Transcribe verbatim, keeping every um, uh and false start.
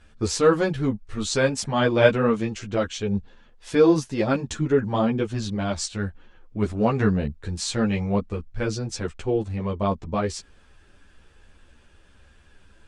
The servant who presents my letter of introduction fills the untutored mind of his master with wonderment concerning what the peasants have told him about the bicycle.